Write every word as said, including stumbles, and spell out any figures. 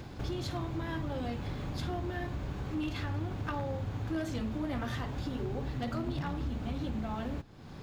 พี่ชอบมากเลยชอบมากมีทั้งเอาเกลือสีชมพูเนี่ยมาขัดผิวแล้วก็มีเอาหินเนี่ยหินร้อน